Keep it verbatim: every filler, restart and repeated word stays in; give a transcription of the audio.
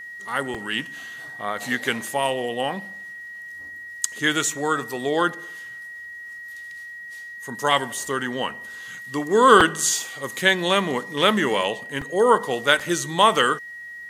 I will read, uh, if you can follow along. Hear this word of the Lord from Proverbs thirty-one. The words of King Lemuel, an oracle that his mother